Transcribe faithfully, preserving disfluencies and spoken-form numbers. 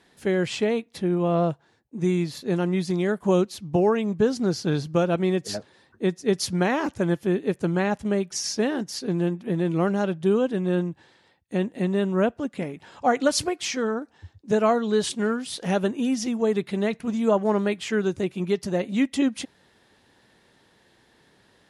fair shake to uh, these, and I'm using air quotes, boring businesses. But I mean, it's yep. it's it's math, and if it, if the math makes sense, and then and then learn how to do it, and then and and then replicate. All right, let's make sure that our listeners have an easy way to connect with you. I want to make sure that they can get to that YouTube channel.